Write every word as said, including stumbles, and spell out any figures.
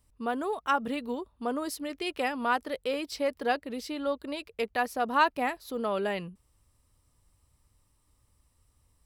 मनु आ भृगु मनुस्मृतिकेँ मात्र एहि क्षेत्रक ऋषिलोकनिक एकटा सभाकेँ सुनौलनि।